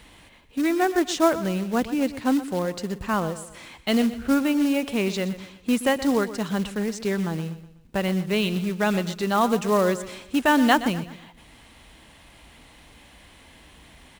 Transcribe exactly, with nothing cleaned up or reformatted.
He remembered shortly what he had come for to the palace, and improving the occasion, he set to work to hunt for his dear money. But in vain he rummaged in all the drawers, he found nothing,